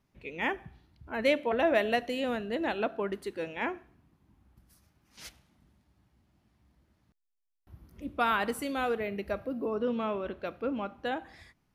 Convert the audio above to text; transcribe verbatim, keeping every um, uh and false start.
ஓகேங்க. அதே போல் வெல்லத்தையும் வந்து நல்லா பொடிச்சுக்கோங்க. இப்போ அரிசி மாவு ரெண்டு கப்பு, கோதுமை மாவு ஒரு கப்பு, மொத்தம்